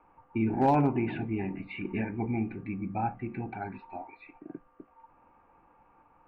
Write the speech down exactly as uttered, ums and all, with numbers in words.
Il ruolo dei sovietici è argomento di dibattito tra gli storici.